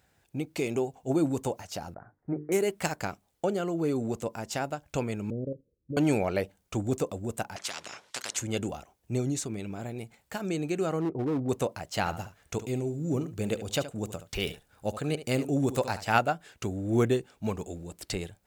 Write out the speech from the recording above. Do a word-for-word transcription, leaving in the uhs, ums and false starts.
ni kendo owe wuotho achadha. Ni ere kaka onyalo weyo wuotho achadha to min mare monyuole to wuotho awuotha achadha kaka chunye dwaro. Ne onyiso min mare ni ka min gi dwaro ni owe wuotho achadha to en owuon bende ochak wuotho tir. Ok ni en owuotho achadha to wuode mondo owuoth tir.